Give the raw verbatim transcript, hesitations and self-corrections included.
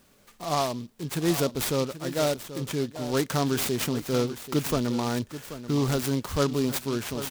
Um, in today's episode, I got into a great conversation with a good friend of mine who has an incredibly inspirational